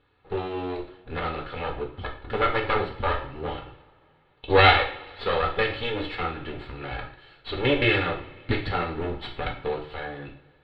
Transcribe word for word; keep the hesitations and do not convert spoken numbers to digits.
boom, and then I'm going to come up with, because I think that was part one. Right. So I think he was trying to do from that. So me being a big-time Roots, Black Thought fan,